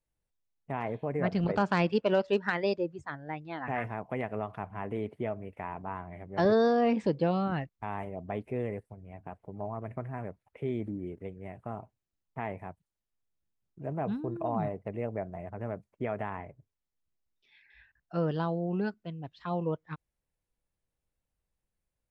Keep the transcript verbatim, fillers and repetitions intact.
ใช่พวกที่หแบบไปมายถึงมอเตอร์ไซค์ที่เป็นรถทริปฮาร์เลย์เดวิสันอะไรเงี้ยเหรอใช่คะครับก็อยากลองขับฮาร์เลย์เที่ยวอเมริกาบ้างนะครับแบเอ้บยสุดยอดใช่แบบไบเกอร์อะไรพวกเนี้ยครับผมมองว่ามันค่อนข้างแบบเท่ดีอะไรเงี้ยก็ใช่ครับแล้วแบบอืคุณออยม จะเลือกแบบไหนครับถ้าแบบเที่ยวได้เออเราเลือกเป็นแบบเช่ารถเอา